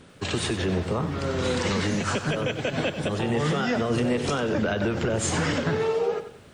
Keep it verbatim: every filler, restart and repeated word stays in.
Tout ce que j'aimais pas, dans une, dans, dans une F un, dans une F un à deux places.